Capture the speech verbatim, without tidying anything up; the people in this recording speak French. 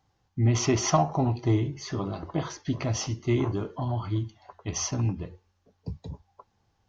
Mais c'est sans compter sur la perspicacité de Henry et Sunday.